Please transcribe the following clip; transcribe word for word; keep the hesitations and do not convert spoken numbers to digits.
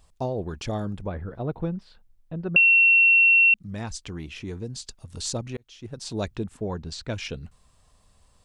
All were charmed by her eloquence and the mastery she evinced of the subject she had selected for discussion.